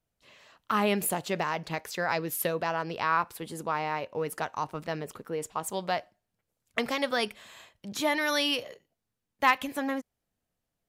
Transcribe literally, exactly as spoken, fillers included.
I am such a bad texter. I was so bad on the apps, which is why I always got off of them as quickly as possible. But I'm kind of like, generally, that can sometimes